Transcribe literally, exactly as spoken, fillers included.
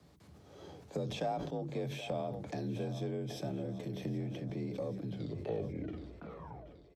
The chapel, gift shop, and visitor center continue to be open to the public.